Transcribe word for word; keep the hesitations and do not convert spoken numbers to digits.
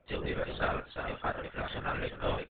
Té universal, s'ha de reflexionar l'històric.